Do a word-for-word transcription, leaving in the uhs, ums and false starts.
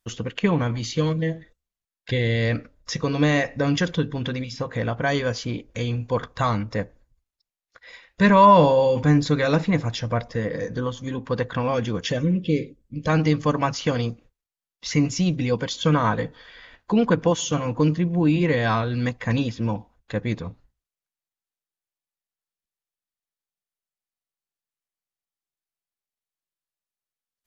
giusto? Perché ho una visione che secondo me da un certo punto di vista, ok, la privacy è importante, però penso che alla fine faccia parte dello sviluppo tecnologico, cioè anche tante informazioni sensibili o personali comunque possono contribuire al meccanismo, capito?